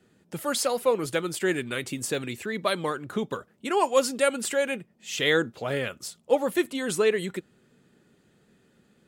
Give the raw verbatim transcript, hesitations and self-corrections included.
The first cell phone was demonstrated in nineteen seventy-three by Martin Cooper. You know what wasn't demonstrated? Shared plans. Over fifty years later, you could...